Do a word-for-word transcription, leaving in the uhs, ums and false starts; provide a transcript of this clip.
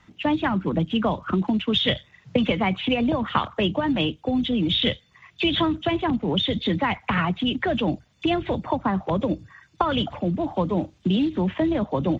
专项组的机构横空出世，并且在七月六号被官媒公之于世。据称，专项组是旨在打击各种颠覆破坏活动、暴力恐怖活动、民族分裂活动